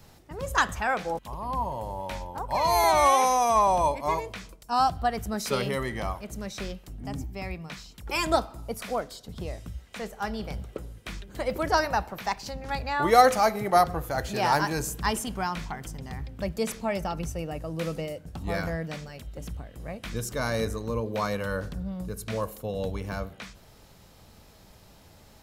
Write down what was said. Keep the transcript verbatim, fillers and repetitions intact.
I mean, it's not terrible. Oh. Okay. Oh. It didn't. Oh, but it's mushy. So here we go. It's mushy. That's very mush. And look, it's scorched here. So it's uneven. If we're talking about perfection right now. We are talking about perfection. Yeah, I'm I, just. I see brown parts in there. Like this part is obviously like a little bit harder yeah. than like this part, right? This guy is a little whiter. Mm-hmm. It's more full. We have